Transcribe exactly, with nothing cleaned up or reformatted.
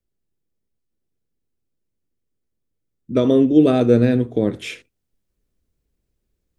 Dá uma angulada, né, no corte.